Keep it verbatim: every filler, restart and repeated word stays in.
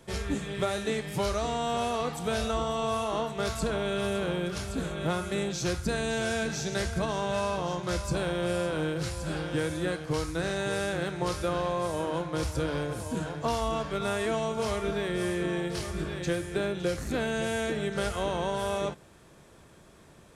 ولی فرات به نامته همیشه تشنه کامته گریه کنه مدامته آب نیاوردی که دل خیمه آب